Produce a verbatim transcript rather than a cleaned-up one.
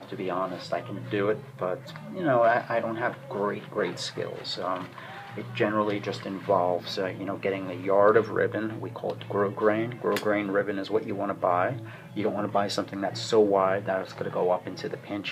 To be honest, I can do it, but, you know, I, I don't have great, great skills. Um, it generally just involves, uh, you know, getting a yard of ribbon. We call it grosgrain. Grosgrain ribbon is what you want to buy. You don't want to buy something that's so wide that it's going to go up into the pinch